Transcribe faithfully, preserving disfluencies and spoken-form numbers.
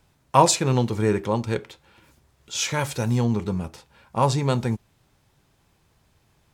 Als je een ontevreden klant hebt, schuif dat niet onder de mat. Als iemand een